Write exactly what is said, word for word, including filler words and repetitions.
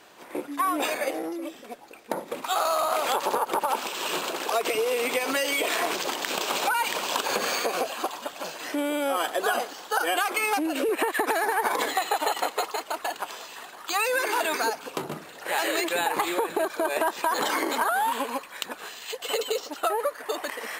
Okay, you get me. Right. Alright, and that, stop, yeah. Now give me my pedal. Give me my pedal back. I'm glad you went this way. Can you stop recording?